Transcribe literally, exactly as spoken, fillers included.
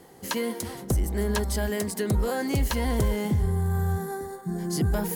Si ce n'est le challenge de me bonifier, j'ai pas fait